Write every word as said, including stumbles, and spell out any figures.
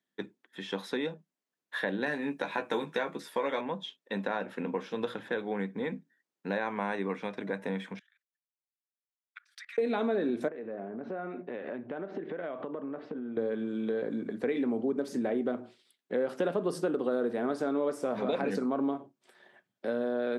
في الشخصيه، خلاها ان انت حتى وانت قاعد بتتفرج على الماتش انت عارف ان برشلونه دخل فيها جون اتنين، لا يا عم عادي برشلونه ترجع تاني مش مشكله. ايه اللي عمل الفرق ده؟ يعني مثلا آه، انت نفس الفرقه، يعتبر نفس ال- ال- الفريق اللي موجود، نفس اللعيبه، آه، اختلافات بسيطه اللي اتغيرت. يعني مثلا هو بس حارس مدرب. المرمى، آه،